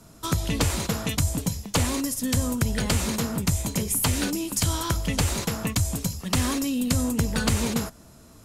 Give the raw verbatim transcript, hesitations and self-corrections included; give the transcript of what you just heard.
Down this lonely avenue, they see me talking when I'm the only one.